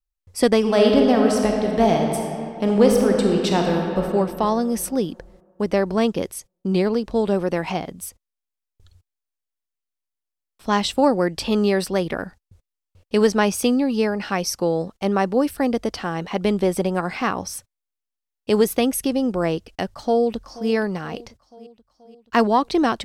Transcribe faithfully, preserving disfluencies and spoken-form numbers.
So they laid in their respective beds and whispered to each other before falling asleep with their blankets nearly pulled over their heads. Flash forward ten years later. It was my senior year in high school, and my boyfriend at the time had been visiting our house. It was Thanksgiving break, a cold, clear night. I walked him out